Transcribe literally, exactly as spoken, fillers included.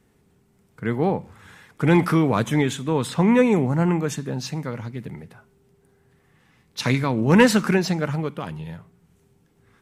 그리고 그는 그 와중에서도 성령이 원하는 것에 대한 생각을 하게 됩니다. 자기가 원해서 그런 생각을 한 것도 아니에요.